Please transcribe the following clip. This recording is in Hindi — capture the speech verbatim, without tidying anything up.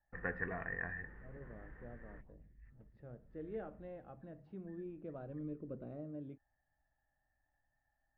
पता चला आया है। अरे वाह, क्या बात है। अच्छा चलिए, आपने आपने अच्छी मूवी के बारे में मेरे को बताया है, मैं लिख